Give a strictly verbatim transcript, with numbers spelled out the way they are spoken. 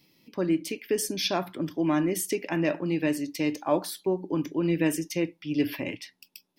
Politikwissenschaft und Romanistik an der Universität Augsburg und Universität Bielefeld.